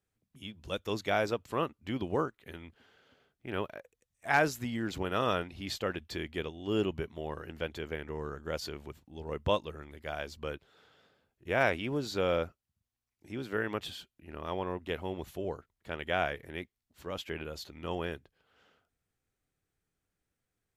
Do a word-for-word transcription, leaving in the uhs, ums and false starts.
you let those guys up front do the work. And, you know, as the years went on, he started to get a little bit more inventive and or aggressive with Leroy Butler and the guys. But, yeah, he was uh, he was very much, you know, I want to get home with four kind of guy, and it frustrated us to no end.